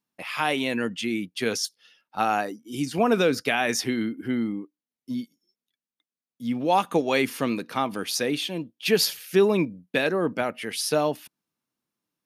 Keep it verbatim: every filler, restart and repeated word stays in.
high energy. Just uh, he's one of those guys who who you, you walk away from the conversation just feeling better about yourself.